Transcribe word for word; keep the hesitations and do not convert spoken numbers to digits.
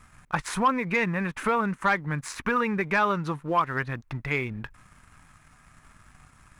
I swung again, and it fell in fragments, spilling the gallons of water it had contained.